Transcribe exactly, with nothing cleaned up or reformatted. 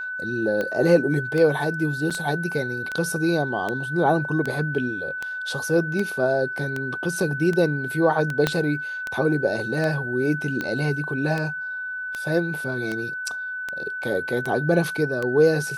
الآلهة الأولمبية والحاجات دي وزيوس والحاجات دي، كان القصة دي يعني على مستوى العالم كله بيحب الشخصيات دي، فكان قصة جديدة إن في واحد بشري تحاول يبقى إله ويقتل الآلهة دي كلها. فاهم؟ فيعني ك- كانت عجبانة في كده، وهي